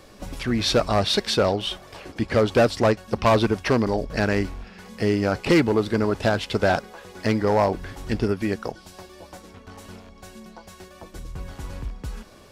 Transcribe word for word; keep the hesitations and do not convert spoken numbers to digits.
three, uh, six cells, because that's like the positive terminal, and a, a uh, cable is going to attach to that and go out into the vehicle.